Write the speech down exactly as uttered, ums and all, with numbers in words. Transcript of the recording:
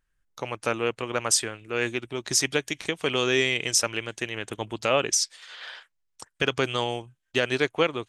como tal lo de programación. Lo de, lo que sí practiqué fue lo de ensamble y mantenimiento de computadores, pero pues no, ya ni recuerdo